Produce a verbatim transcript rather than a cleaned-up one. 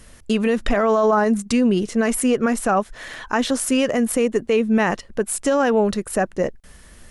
Even if parallel lines do meet and I see it myself, I shall see it and say that they've met, but still I won't accept it.